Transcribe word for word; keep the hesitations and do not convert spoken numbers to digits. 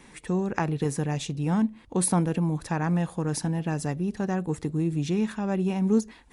دکتر علیرضا رشیدیان، استاندار محترم خراسان رضوی، تا در گفتگوی ویژه خبری امروز